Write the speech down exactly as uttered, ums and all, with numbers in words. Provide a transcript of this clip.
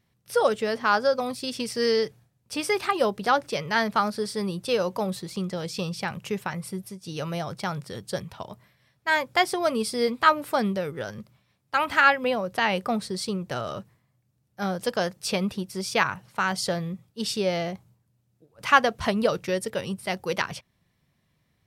自我觉察这东西其实其实它有比较简单的方式，是你借由共识性这个现象去反思自己有没有这样子的症头。那但是问题是，大部分的人当他没有在共识性的呃这个前提之下发生一些他的朋友觉得这个人一直在鬼打墙，